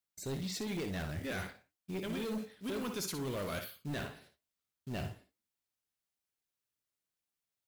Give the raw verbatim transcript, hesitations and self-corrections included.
So you so you're getting down there. Yeah. You, and we, we, we don't want this to rule our life. No. No.